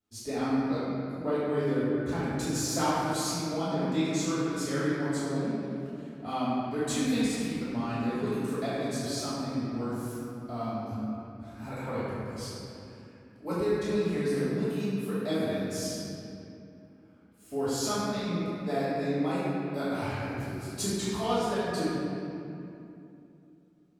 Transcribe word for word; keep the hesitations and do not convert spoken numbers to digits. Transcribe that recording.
It's down, uh, right where they're kinda to the south of C one, they were digging sort of in this area once already. Um, there are two things to keep in mind, they're looking for evidence of something worth, um how how do I put this? What they're doing here is they're looking for evidence for something that they might, uh, to to cause them to